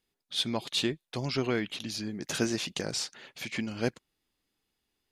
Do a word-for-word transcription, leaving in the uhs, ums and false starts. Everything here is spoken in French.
Ce mortier, dangereux à utiliser mais très efficace, fut une réponse